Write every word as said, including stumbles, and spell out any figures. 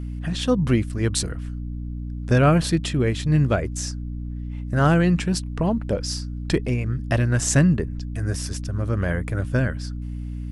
I shall briefly observe that our situation invites, and our interest prompt us to aim at an ascendant in the system of American affairs.